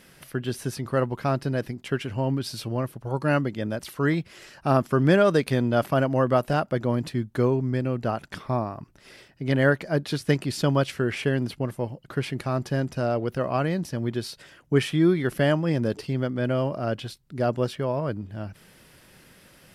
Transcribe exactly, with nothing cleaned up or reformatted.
for just this incredible content. I think Church at Home is just a wonderful program. Again, that's free. Uh, for Minnow, they can uh, find out more about that by going to go minnow dot com. Again, Eric, I just thank you so much for sharing this wonderful Christian content uh, with our audience, and we just wish you, your family, and the team at Minnow, uh, just God bless you all, and uh,